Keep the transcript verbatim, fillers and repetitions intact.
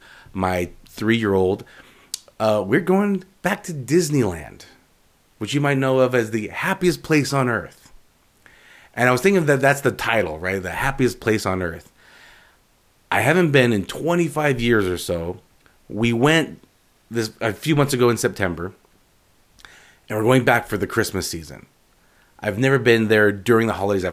my three-year-old, uh, we're going back to Disneyland, which you might know of as the happiest place on earth. And I was thinking that that's the title, right? The happiest place on earth. I haven't been in twenty-five years or so. We went this a few months ago in September, and we're going back for the Christmas season. I've never been there during the holidays. I've